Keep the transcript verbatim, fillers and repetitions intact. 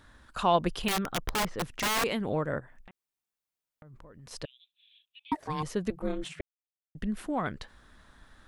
call became a place of joy and order. More important still, the nucleus of the Groom Street had been formed.